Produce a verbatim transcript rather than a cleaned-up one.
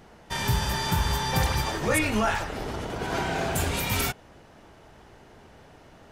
Lane left.